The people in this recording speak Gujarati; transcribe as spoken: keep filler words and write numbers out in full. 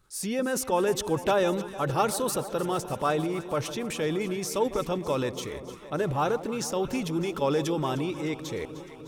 સીએમએસ કોલેજ કોટ્ટાયમ અઢારસો સત્તરમાં સ્થપાયેલી પશ્ચિમ શૈલીની સૌપ્રથમ કોલેજ છે અને ભારતની સૌથી જૂની કોલેજોમાંની એક છે.